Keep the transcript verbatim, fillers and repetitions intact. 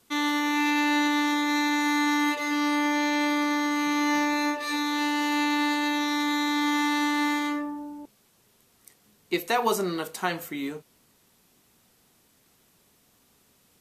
If that wasn't enough time for you,